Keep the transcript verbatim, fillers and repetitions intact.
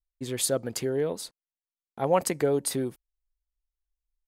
These are submaterials. I want to go to